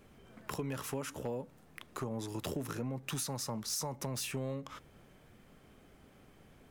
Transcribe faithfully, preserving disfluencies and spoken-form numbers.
Première fois, je crois, qu'on se retrouve vraiment tous ensemble, sans tension.